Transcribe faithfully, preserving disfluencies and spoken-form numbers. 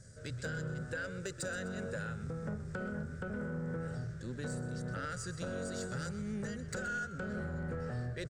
Bethanien Damm, Bethanien Damm. Du bist die Straße, die sich wandeln kann.